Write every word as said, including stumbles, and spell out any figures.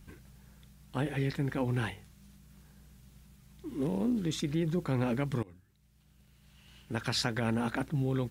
ay ayatan ka unay. No, desidido ka nga ag-abroad. Nakasagana ak at mulong